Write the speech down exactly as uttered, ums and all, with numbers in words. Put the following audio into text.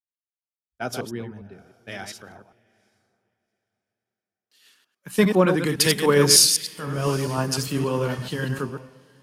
That's what real men do. They ask for help. I think one of the good takeaways or melody lines, if you will, that I'm hearing from